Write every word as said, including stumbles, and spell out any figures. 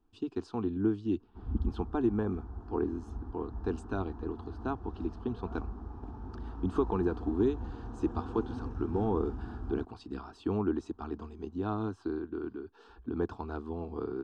quels sont les leviers qui ne sont pas les mêmes pour, les, pour telle star et telle autre star pour qu'il exprime son talent. Une fois qu'on les a trouvés, c'est parfois tout simplement euh, de la considération, le laisser parler dans les médias, le, le, le mettre en avant euh,